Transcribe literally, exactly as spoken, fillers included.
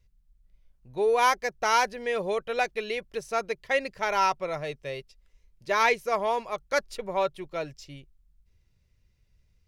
गोवाक ताजमे होटलक लिफ्ट सदिखन खराप रहैत अछि जाहिसँ हम अकच्छ भऽ चुकल छी।